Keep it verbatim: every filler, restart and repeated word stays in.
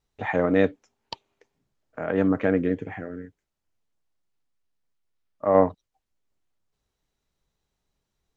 الحيوانات، ايام ما كانت جنينه الحيوانات. اه.